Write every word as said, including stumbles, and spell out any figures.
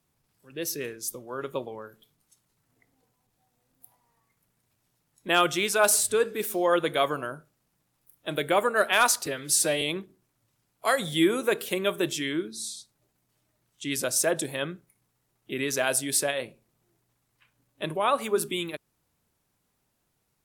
For this is the word of the Lord. Now Jesus stood before the governor, and the governor asked him, saying, Are you the king of the Jews? Jesus said to him, It is as you say. And while he was being